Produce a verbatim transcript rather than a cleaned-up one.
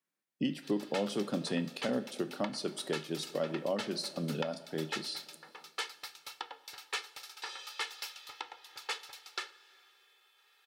Each book also contained character concept sketches by the artists on the last pages.